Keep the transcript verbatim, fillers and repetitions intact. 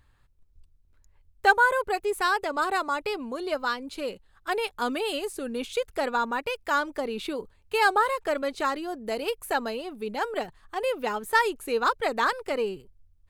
તમારો પ્રતિસાદ અમારા માટે મૂલ્યવાન છે, અને અમે એ સુનિશ્ચિત કરવા માટે કામ કરીશું કે અમારા કર્મચારીઓ દરેક સમયે વિનમ્ર અને વ્યાવસાયિક સેવા પ્રદાન કરે.